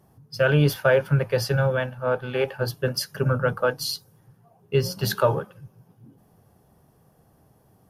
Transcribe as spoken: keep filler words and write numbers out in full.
Sally is fired from the casino when her late husband's criminal record is discovered.